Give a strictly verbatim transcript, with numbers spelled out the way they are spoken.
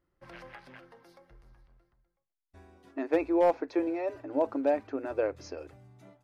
And thank you all for tuning in, and welcome back to another episode.